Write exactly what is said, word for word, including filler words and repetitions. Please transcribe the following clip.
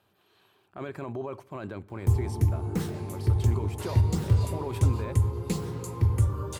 아메리카노 모바일 쿠폰 한 장 보내드리겠습니다. 벌써 즐거우시죠? 콩으로 오셨는데